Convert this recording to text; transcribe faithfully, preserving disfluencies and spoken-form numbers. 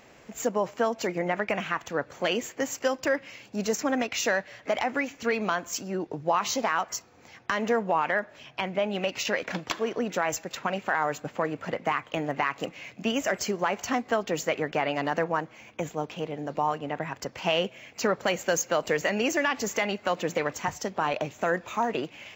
Sensible filter, you're never going to have to replace this filter. You just want to make sure that every three months you wash it out underwater, and then you make sure it completely dries for twenty-four hours before you put it back in the vacuum. These are two lifetime filters that you're getting. Another one is located in the ball. You never have to pay to replace those filters. And these are not just any filters. They were tested by a third party